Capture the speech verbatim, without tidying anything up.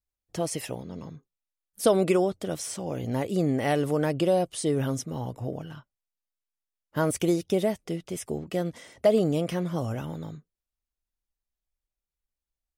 tas ifrån honom. Som gråter av sorg när inälvorna gröps ur hans maghåla. Han skriker rätt ut i skogen där ingen kan höra honom.